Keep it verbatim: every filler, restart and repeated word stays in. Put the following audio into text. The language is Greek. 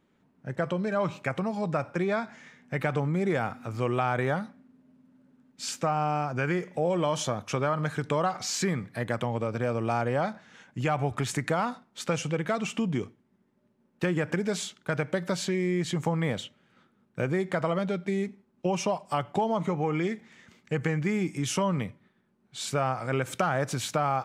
εκατομμύρια, όχι, εκατόν ογδόντα τρία εκατομμύρια δολάρια, στα, δηλαδή όλα όσα ξοδεύαν μέχρι τώρα, συν εκατόν ογδόντα τρία δολάρια, για αποκλειστικά στα εσωτερικά του στούντιο και για τρίτες κατ' επέκταση συμφωνίες. Δηλαδή καταλαβαίνετε ότι όσο ακόμα πιο πολύ επενδύει η Sony στα λεφτά, έτσι, στα